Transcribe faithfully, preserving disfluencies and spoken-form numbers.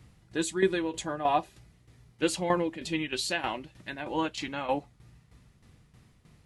this relay will turn off, this horn will continue to sound, and that will let you know